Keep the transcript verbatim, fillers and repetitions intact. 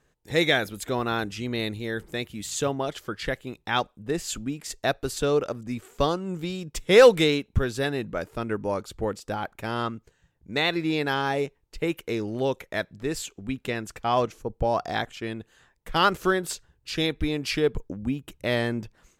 Hey guys, what's going on? G-Man here. Thank you so much for checking out this week's episode of the Fun V Tailgate presented by Thunderblog Sports dot com. Matty D and I take a look at this weekend's college football action, conference championship weekend.